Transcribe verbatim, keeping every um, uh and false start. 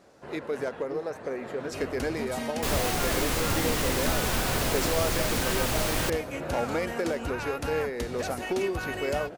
Y pues de acuerdo a las predicciones que tiene el I D E A M, vamos a tener otros días soleados. Eso hace que inmediatamente aumente la eclosión de los zancudos y pueda